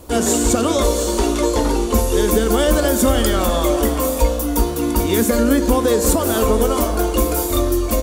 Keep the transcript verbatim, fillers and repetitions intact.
Saludos desde el Valle del Ensueño. Y es el ritmo de Zona, ¿cómo no?